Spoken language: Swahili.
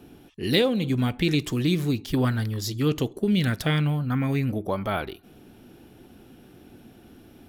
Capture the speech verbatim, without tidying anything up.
Leo ni Jumapili tulivu ikiwa na nyuzi joto kumi na tano na mawingu kwa mbali.